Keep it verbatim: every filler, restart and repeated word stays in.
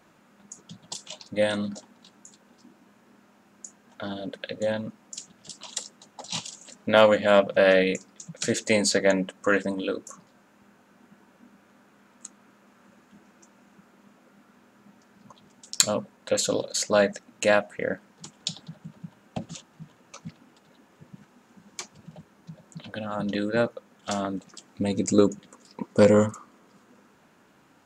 again and again. Now we have a fifteen second breathing loop. Oh, there's a slight gap here. I'm gonna undo that and make it loop better.